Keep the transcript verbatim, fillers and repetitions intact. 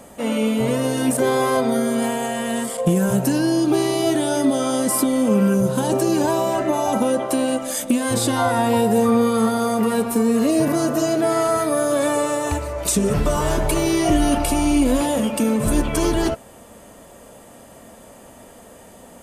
इल्ज़ाम है, या दिल मेरा मासूम हद है बहुत, या शायद मोहब्बत ही बदनाम है। छुपा के रखी है क्यों फितरत